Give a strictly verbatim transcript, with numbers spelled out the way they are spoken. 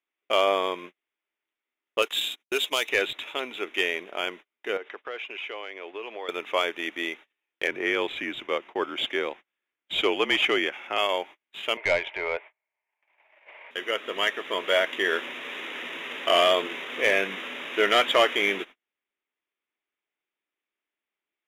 Um, let's. This mic has tons of gain. I'm uh, compression is showing a little more than five D B, and A L C is about quarter scale. So let me show you how some guys do it. They've got the microphone back here, um, and they're not talking